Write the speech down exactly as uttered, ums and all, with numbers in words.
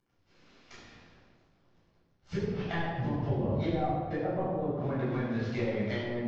At Buffalo. Yeah, Buffalo is going to win this game, and